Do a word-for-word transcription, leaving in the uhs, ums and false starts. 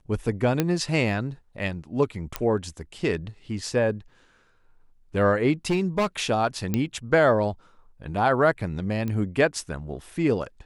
With the gun in his hand and looking towards the kid, he said, "There are eighteen buckshots in each barrel, and I reckon the man who gets them will feel it."